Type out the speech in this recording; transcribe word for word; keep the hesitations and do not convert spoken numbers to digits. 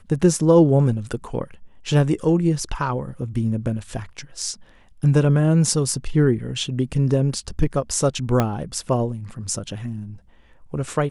that this low woman of the court should have the odious power of being a benefactress, and that a man so superior should be condemned to pick up such bribes falling from such a hand. What a fright